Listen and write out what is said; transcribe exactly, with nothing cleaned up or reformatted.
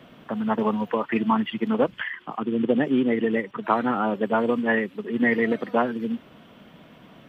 തമിഴ്നാട് വനവകുപ്പ് തീരുമാനിച്ചിരിക്കുന്നത്. അതുകൊണ്ട് തന്നെ ഈ മേഖലയിലെ പ്രധാന ഗതാഗതം ഈ മേഖലയിലെ പ്രധാന